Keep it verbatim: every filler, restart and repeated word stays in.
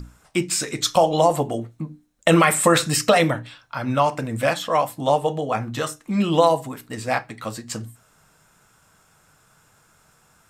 It's, it's called Lovable. And my first disclaimer, I'm not an investor of Lovable. I'm just in love with this app because it's a